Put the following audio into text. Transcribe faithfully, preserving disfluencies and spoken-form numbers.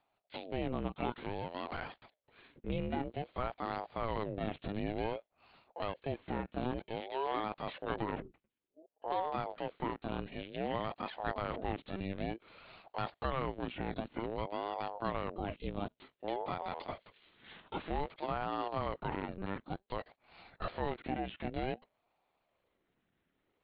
Démonoknak révévet. Minden tiszteltelen főembertelévő, vagy tiszteltelen és gyűlöletes madár. Minden tiszteltelen és gyűlöletes madárbertelévő, az paráznasága szenvedélyen parából ivott minden nemzet. A föld királyával paráználkodtak. A föld kereskedők